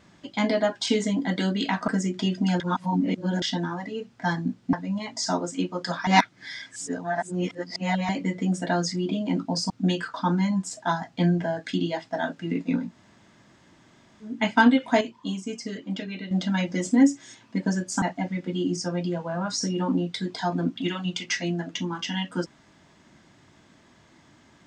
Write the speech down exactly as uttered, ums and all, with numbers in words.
ended up choosing Adobe Echo because it gave me a lot more functionality than having it, so I was able to highlight so highlight the things that I was reading and also make comments uh, in the P D F that I would be reviewing. I found it quite easy to integrate it into my business because it's something that everybody is already aware of, so you don't need to tell them, you don't need to train them too much on it because